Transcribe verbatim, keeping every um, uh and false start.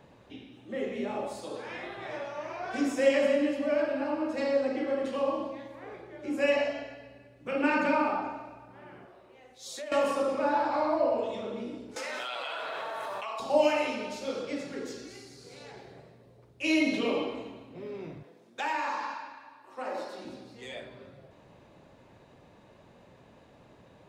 Maybe also. He says in his word, and I'm going to tell you, like, get ready to close. He said, but my God shall supply all your needs according to his riches in glory mm. by Christ Jesus. Yeah.